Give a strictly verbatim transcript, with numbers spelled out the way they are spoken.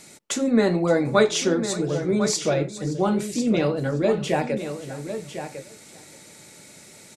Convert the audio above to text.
Two men wearing white shirts with a green stripe and one female in a red jacket.